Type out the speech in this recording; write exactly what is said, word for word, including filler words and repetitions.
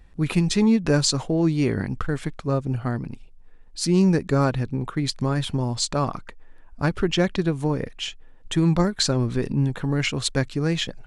We continued thus a whole year in perfect love and harmony. Seeing that God had increased my small stock, I projected a voyage, to embark some of it in a commercial speculation,